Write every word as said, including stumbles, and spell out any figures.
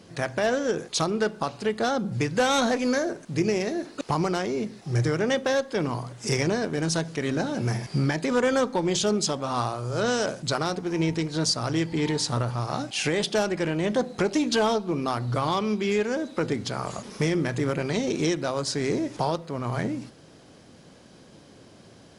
තැපැල් ඡන්ද පත්‍රිකා බෙදා හරින දිනය පමණයි මැතිවරණය පැවැත්වෙනවා. ඒ ගැන වෙනසක් කෙරිලා නැහැ. මැතිවරණ කොමිෂන් සභාව ජනාධිපති නීතිඥ සාලිය පීරිස් හරහා ශ්‍රේෂ්ඨාධිකරණයට ප්‍රතිඥාවක් දුන්නා. ගාම්භීර ප්‍රතිඥාවක්. මේ මැතිවරණය ඒ දවසේ පවත්වනවායි